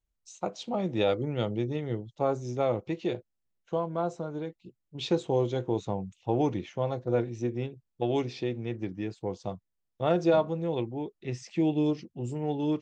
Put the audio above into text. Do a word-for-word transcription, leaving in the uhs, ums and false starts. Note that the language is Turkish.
Saçmaydı ya, bilmiyorum, dediğim gibi bu tarz diziler var. Peki şu an ben sana direkt bir şey soracak olsam, favori şu ana kadar izlediğin favori şey nedir diye sorsam, bana cevabın ne olur? Bu eski olur, uzun olur,